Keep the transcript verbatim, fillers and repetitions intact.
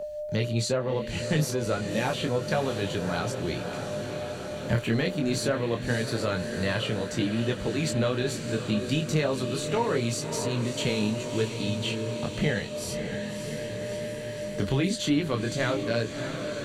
making several appearances on national television last week. After making these several appearances on national T V, the police noticed that the details of the stories seemed to change with each appearance. The police chief of the town uh,